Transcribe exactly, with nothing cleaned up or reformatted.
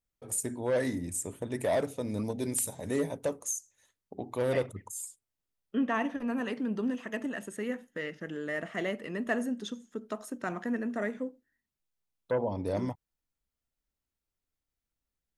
بس كويس، وخليكي عارفة إن المدن الساحلية طقس والقاهرة طقس. انت عارف ان انا لقيت من ضمن الحاجات الاساسيه في في الرحلات ان انت لازم تشوف الطقس بتاع المكان اللي انت رايحه. طبعا دي أهم.